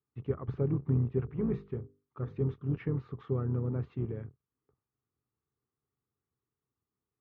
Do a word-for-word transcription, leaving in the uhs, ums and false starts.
абсолютной нетерпимости ко всем случаям сексуального насилия.